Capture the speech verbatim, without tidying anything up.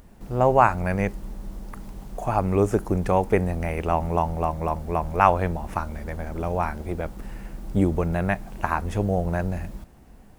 ระหว่างนั้นเนี่ยความรู้สึกคุณโจ๊กเป็นยังไงลองลองลองลองลองเล่าให้หมอฟังหน่อยได้ไหมครับระหว่างที่แบบอยู่บนนั้นน่ะสามชั่วโมงนั้นนะ